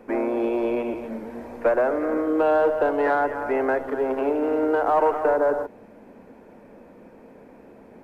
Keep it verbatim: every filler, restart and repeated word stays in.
فلما سمعت بمكرهن أرسلت